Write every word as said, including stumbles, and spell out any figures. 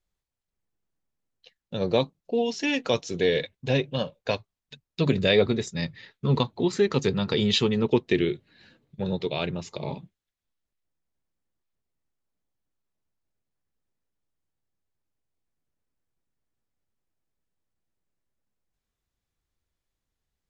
なんか学校生活で、大、まあ、学、特に大学ですね。の学校生活でなんか印象に残ってるものとかありますか？